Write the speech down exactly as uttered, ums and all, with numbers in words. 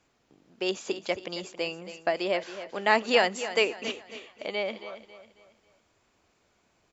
basic Japanese things, but they have unagi on stick, and then